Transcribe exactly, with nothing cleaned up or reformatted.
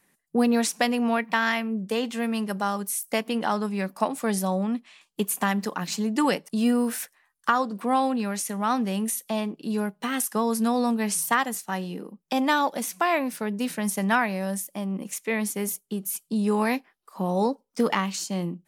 When you're spending more time daydreaming about stepping out of your comfort zone, it's time to actually do it. You've outgrown your surroundings and your past goals no longer satisfy you. And now, aspiring for different scenarios and experiences, it's your call to action.